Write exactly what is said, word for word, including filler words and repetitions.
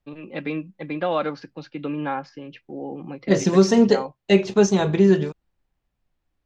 Hum, É bem, é bem da hora você conseguir dominar, assim, tipo, uma É, se inteligência você ente- artificial. é que tipo assim, a brisa de